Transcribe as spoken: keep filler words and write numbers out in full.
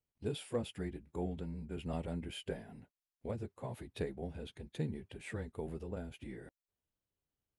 This frustrated Golden does not understand why the coffee table has continued to shrink over the last year.